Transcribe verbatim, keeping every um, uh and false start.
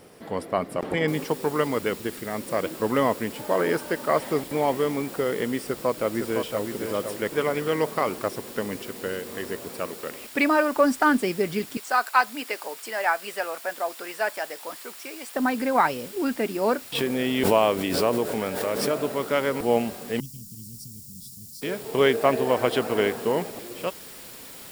Constanța. Nu e nicio problemă de, de finanțare. Problema principală este că astăzi nu avem încă emise toate avizele și autorizațiile de la nivel local ca să putem începe execuția lucrării. Primarul Constanței, Virgil Chițac, admite că obținerea avizelor pentru autorizația de construcție este mai greoaie. Ulterior, C N I va aviza documentația, după care vom emite autorizația de construcție, proiectantul va face proiectul.